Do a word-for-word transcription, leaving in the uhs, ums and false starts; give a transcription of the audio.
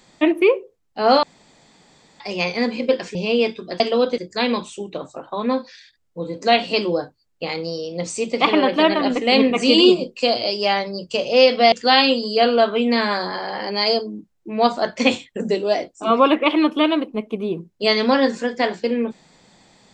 انتي؟ اه، يعني انا بحب الافلام هي تبقى اللي هو تطلعي مبسوطه وفرحانه وتطلعي حلوه، يعني نفسيتك حلوه. احنا لكن طلعنا منك الافلام دي متنكدين. ك يعني كآبه، تطلعي يلا بينا. انا موافقه انتحر انا دلوقتي. بقولك احنا طلعنا متنكدين. يعني مره اتفرجت على فيلم